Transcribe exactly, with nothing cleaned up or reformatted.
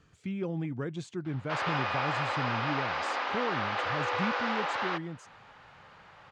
Fee-only registered investment advisors in the U S Corient has deeply experienced